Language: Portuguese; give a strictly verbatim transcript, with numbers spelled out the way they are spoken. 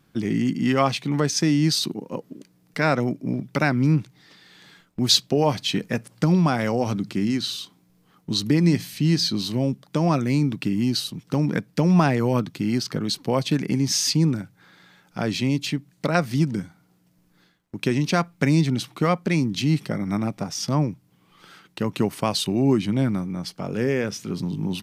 E, e eu acho que não vai ser isso. Cara, o, o, para mim, o esporte é tão maior do que isso, os benefícios vão tão além do que isso, tão, é tão maior do que isso, cara. O esporte, ele, ele ensina a gente para a vida. O que a gente aprende, o que eu aprendi, cara, na natação, que é o que eu faço hoje, né, nas palestras, nos, nos